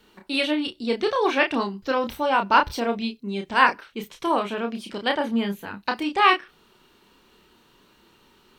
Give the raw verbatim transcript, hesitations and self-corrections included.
I jeżeli jedyną rzeczą, którą twoja babcia robi nie tak, jest to, że robi ci kotleta z mięsa, a ty i tak